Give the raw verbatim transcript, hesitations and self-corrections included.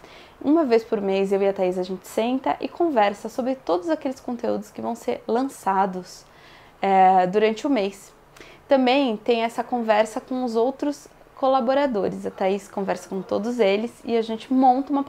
Uma vez por mês, eu e a Thaís, a gente senta e conversa sobre todos aqueles conteúdos que vão ser lançados é, durante o mês. Também tem essa conversa com os outros colaboradores. A Thaís conversa com todos eles e a gente monta uma